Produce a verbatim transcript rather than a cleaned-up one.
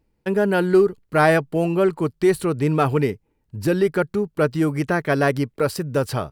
सिङ्गनल्लुर प्रायः पोङ्गलको तेस्रो दिनमा हुने जल्लिकट्टू प्रतियोगिताका लागि प्रसिद्ध छ।